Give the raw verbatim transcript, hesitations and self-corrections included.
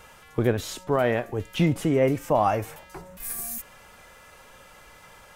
We're going to spray it with G T eighty-five.